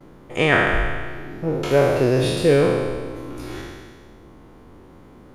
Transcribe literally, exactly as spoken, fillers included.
And we'll go to this too.